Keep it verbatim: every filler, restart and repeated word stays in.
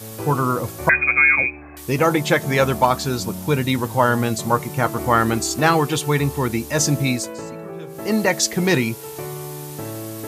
quarter of profit. They'd already checked the other boxes, liquidity requirements, market cap requirements. Now we're just waiting for the S and P's secretive index committee